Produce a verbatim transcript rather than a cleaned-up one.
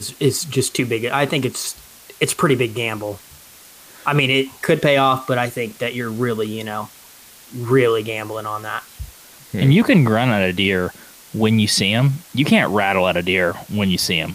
is, is just too big. I think it's it's pretty big gamble. I mean, it could pay off, but I think that you're really, you know, really gambling on that. And you can grunt at a deer when you see him. You can't rattle at a deer when you see him.